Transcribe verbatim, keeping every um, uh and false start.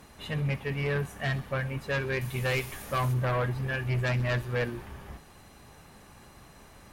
Construction materials and furniture were derived from the original design as well.